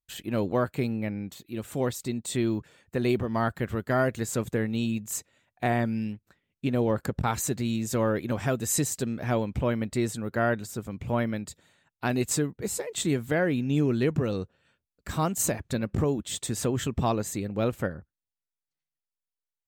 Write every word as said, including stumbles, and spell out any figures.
you know, working and, you know, forced into the labour market regardless of their needs, um, you know, or capacities, or, you know, how the system, how employment is, and regardless of employment. And it's a, essentially a very neoliberal concept and approach to social policy and welfare.